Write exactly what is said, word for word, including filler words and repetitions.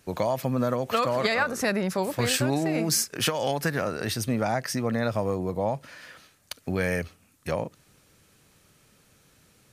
gehen von einem Rockstar. Ja, ja, das hat ich vorher von Schule aus schon, oder? Das war mein Weg, den ich gehen wollte. Und äh, ja...